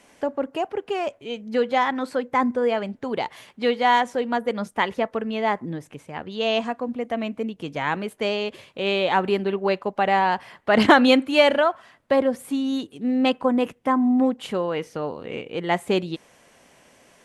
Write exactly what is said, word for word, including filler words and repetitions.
¿Por qué? Porque eh, yo ya no soy tanto de aventura, yo ya soy más de nostalgia por mi edad. No es que sea vieja completamente ni que ya me esté eh, abriendo el hueco para, para mi entierro, pero sí me conecta mucho eso, eh, en la serie.